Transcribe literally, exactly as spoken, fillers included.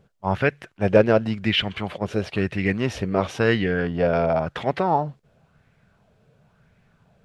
En fait, la dernière Ligue des Champions française qui a été gagnée, c'est Marseille euh, il y a trente ans, hein.